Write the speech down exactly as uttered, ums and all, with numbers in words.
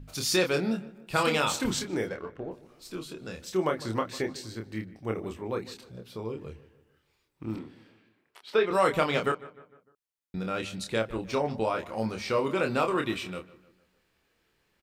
to seven coming still, up. Still sitting there, that report. Still sitting there. Still makes as much sense as it did when it was released. Absolutely. Hmm. Stephen Rowe coming up in the nation's capital. John Blake on the show. We've got another edition of